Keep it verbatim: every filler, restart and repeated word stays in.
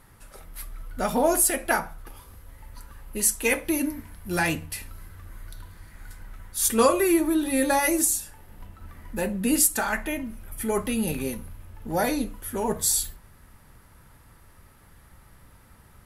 The whole setup is kept in light. Slowly you will realize that this started floating again. Why it floats?